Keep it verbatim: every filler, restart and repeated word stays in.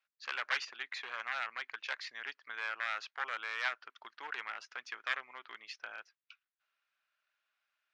Selle paistel üks-ühe najal Michael Jacksoni rütmide ja lajas pooleli jäetud kultuurimajas tantsivad armunud unistajad.